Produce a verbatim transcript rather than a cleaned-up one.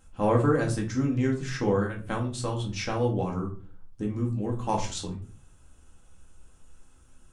However, as they drew near the shore and found themselves in shallow water, they moved more cautiously.